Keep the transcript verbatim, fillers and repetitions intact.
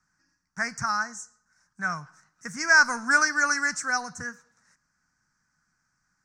Pay tithes? No. If you have a really, really rich relative,